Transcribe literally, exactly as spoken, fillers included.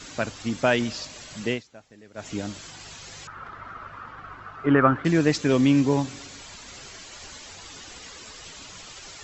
participáis de esta celebración. El Evangelio de este domingo